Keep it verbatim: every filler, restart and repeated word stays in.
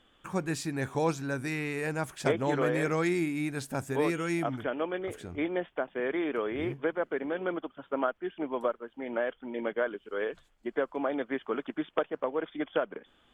Έρχονται συνεχώς, δηλαδή ένα αυξανόμενη ροή ή είναι σταθερή Όχι, ροή? Αυξανόμενη Αυξαν... είναι σταθερή ροή. Mm. Βέβαια, περιμένουμε με το που θα σταματήσουν οι βομβαρδισμοί να έρθουν οι μεγάλες ροές, γιατί ακόμα είναι δύσκολο και επίσης υπάρχει απαγόρευση για τους άντρες.